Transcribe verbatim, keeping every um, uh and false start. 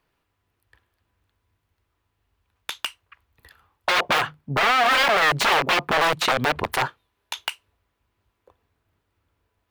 Ọkpa bụ nri a na-eji agwa pụrụ iche emepụta.